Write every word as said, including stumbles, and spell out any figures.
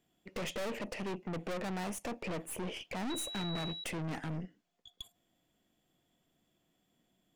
der stellvertretende Bürgermeister plötzlich ganz andere Töne an.